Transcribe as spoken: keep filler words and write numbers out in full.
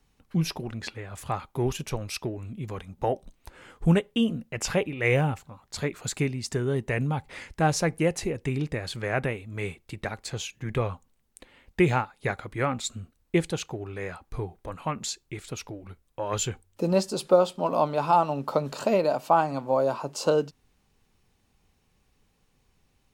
udskolingslærer fra Gåsetårnsskolen i Vordingborg. Hun er en af tre lærere fra tre forskellige steder i Danmark, der har sagt ja til at dele deres hverdag med Didaktos lyttere. Det har Jakob Jørgensen, efterskolelærer på Bornholms Efterskole, også. Det næste spørgsmål om jeg har nogle konkrete erfaringer, hvor jeg har taget